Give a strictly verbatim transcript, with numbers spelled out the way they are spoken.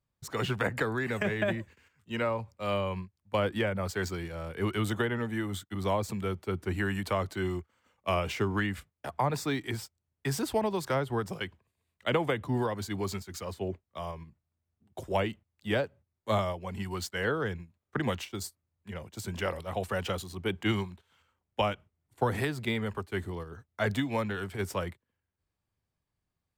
Scotiabank Arena, baby. You know, um, but yeah, no, seriously, uh, it, it was a great interview. It was, it was awesome to, to to hear you talk to uh, Sharif. Honestly, is is this one of those guys where it's like, I know Vancouver obviously wasn't successful um, quite yet uh, when he was there, and pretty much just, you know, just in general, that whole franchise was a bit doomed. But for his game in particular, I do wonder if it's like,